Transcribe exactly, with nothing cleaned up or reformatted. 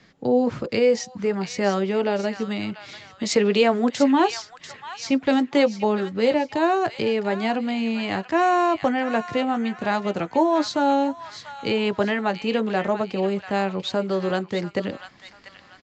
Uf, es demasiado. Yo la verdad que me, me serviría mucho más simplemente volver acá, eh, bañarme acá, ponerme las cremas mientras hago otra cosa, eh, ponerme al tiro en la ropa que voy a estar usando durante el tren.